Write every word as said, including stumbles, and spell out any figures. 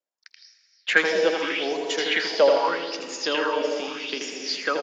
Traces of the old church's stonework can still be seen facing Stoke